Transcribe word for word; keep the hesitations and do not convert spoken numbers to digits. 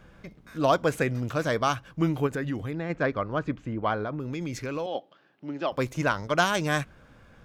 ร้อยเปอร์เซ็นต์มึงเข้าใจป่ะมึงควรจะอยู่ให้แน่ใจก่อนว่าสิบสี่วันแล้วมึงไม่มีเชื้อโรคมึงจะออกไปทีหลังก็ได้ไง